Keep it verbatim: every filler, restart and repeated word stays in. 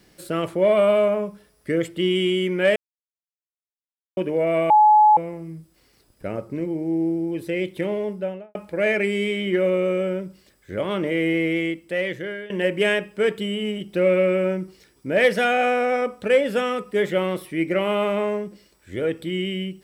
cent fois que je t'y mets au doigt. Quand nous étions dans la prairie, j'en étais jeune et bien petite, mais à présent que j'en suis grand, je t'y